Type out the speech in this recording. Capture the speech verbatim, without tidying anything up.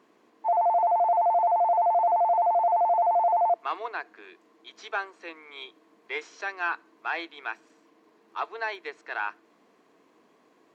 まもなくいちばん線に列車が参ります。危ないですから